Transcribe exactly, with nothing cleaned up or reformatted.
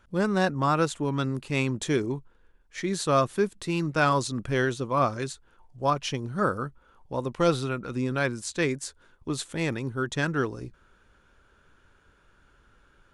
When that modest woman came to, she saw fifteen thousand pairs of eyes watching her while the President of the United States was fanning her tenderly.